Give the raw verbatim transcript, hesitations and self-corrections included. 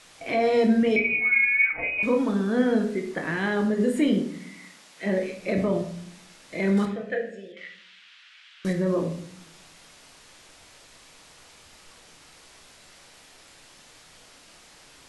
É meio romance e tal, mas assim, é, é bom. É uma fantasia, mas é bom.